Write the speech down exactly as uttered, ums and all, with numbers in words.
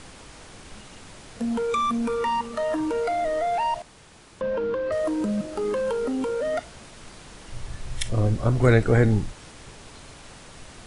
Um, I'm going to go ahead and